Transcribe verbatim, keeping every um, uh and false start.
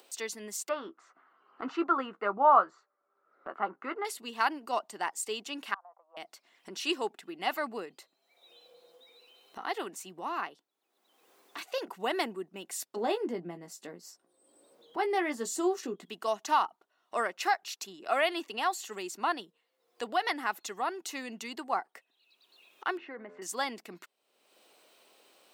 in the States, and she believed there was. But thank goodness we hadn't got to that stage in Canada yet, and she hoped we never would. But I don't see why. I think women would make splendid ministers. When there is a social to be got up, or a church tea, or anything else to raise money, the women have to run to and do the work. I'm sure Missus Lind can